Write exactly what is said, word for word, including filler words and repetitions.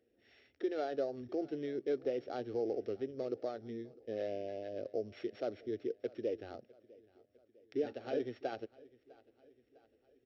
kunnen wij dan continu updates uitrollen op dat windmolenpark nu, uh, om cybersecurity up-to-date te houden. Ja, met de huidige status.